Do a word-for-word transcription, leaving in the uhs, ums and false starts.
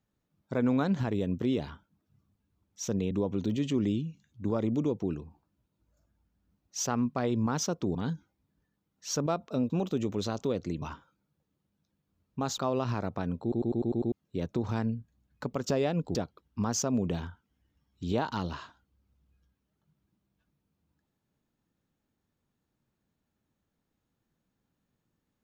Renungan Harian Pria, Senin dua puluh tujuh Juli dua ribu dua puluh. Sampai masa tua, sebab Mazmur tujuh puluh satu ayat lima. Mas kaulah harapanku, ya Tuhan, kepercayaanku sejak masa muda, ya Allah.